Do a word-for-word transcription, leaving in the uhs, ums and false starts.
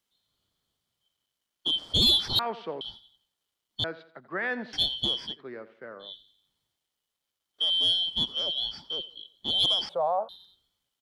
household has a grandson of Pharaoh. Saw